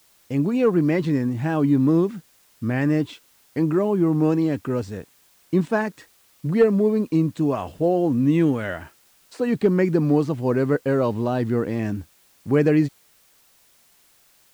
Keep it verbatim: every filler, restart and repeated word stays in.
And we are reimagining how you move, manage, and grow your money across it. In fact, we are moving into a whole new era, so you can make the most of whatever era of life you're in, whether it's